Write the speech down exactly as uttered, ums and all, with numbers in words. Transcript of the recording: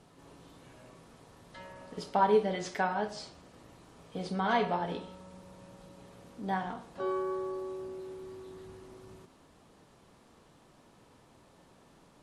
This body that is God's is my body now.